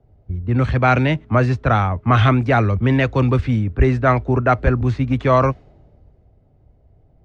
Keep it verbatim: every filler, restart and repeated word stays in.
dinu xibaar ne magistrat Maham Diallo mi nekkoon ba fii président cour d'appel bu Ziguinchor